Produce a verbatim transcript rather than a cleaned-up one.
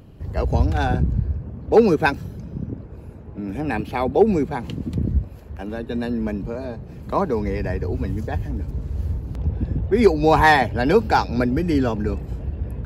cỡ khoảng uh, bốn mươi phân, ừ, hắn nằm sau bốn mươi phân, thành ra cho nên mình phải có đồ nghề đầy đủ mình mới cắt hắn được. Ví dụ mùa hè là nước cạn mình mới đi làm được,